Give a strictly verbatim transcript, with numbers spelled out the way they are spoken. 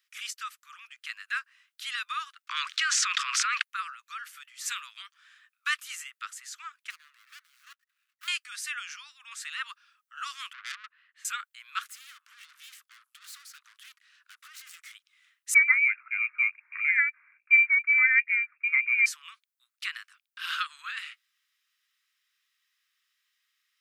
Christophe Colomb du Canada, qu'il aborde en quinze cent trente-cinq par le golfe du Saint-Laurent, baptisé par ses soins, et que c'est le jour où l'on célèbre Laurent de Rome, saint et martyr brûlé vif en deux cent cinquante-huit après Jésus-Christ. Son nom au Canada. Ah ouais.